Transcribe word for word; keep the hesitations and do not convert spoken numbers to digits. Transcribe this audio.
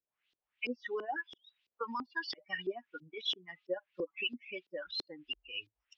Ainsworth commença sa carrière comme dessinateur pour King Features Syndicate.